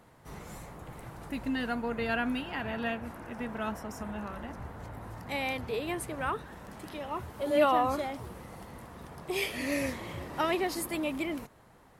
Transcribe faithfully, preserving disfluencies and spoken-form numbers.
Tycker ni de borde göra mer eller är det bra så som vi har det? Eh, det är ganska bra, tycker jag. Eller ja. kanske... ja, men kanske stänga grund.